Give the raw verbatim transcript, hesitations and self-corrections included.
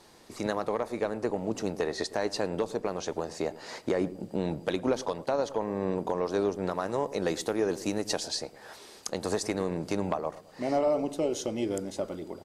cinematográficamente con mucho interés. Está hecha en doce planos secuencia y hay mm, películas contadas con, con los dedos de una mano en la historia del cine hechas así. Entonces tiene un, tiene un valor. Me han hablado mucho del sonido en esa película.